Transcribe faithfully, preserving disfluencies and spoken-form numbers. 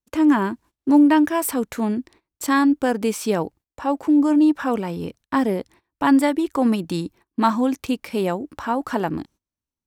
बिथाङा मुंदांखा सावथुन चान परदेसीआव फावखुंगुरनि फाव लायो आरो पान्जाबी कमेडी माहौल ठीक हैआव फाव खालामो।